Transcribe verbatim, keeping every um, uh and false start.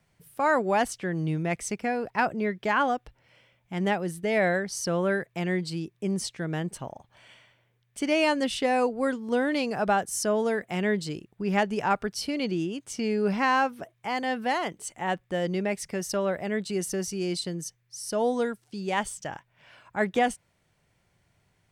far western New Mexico, out near Gallup, and that was their Solar Energy Instrumental. Today on the show, we're learning about solar energy. We had the opportunity to have an event at the New Mexico Solar Energy Association's Solar Fiesta. Our guest